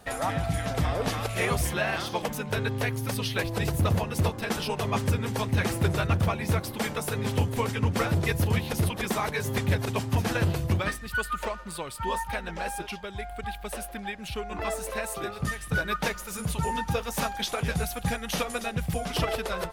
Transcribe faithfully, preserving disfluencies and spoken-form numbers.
Eo Slash, warum sind deine Texte so schlecht? Nichts davon ist authentisch oder macht Sinn im Kontext. In deiner Quali sagst du mir, dass er nicht druckvoll genug rappt. Jetzt wo ich es zu dir sage, ist die Kette doch komplett. Du weißt nicht, was du fronten sollst, du hast keine Message. Überleg für dich, was ist im Leben schön und was ist hässlich. Deine Texte sind so uninteressant gestaltet, es wird keinen stören, wenn eine Vogelscheuche deinen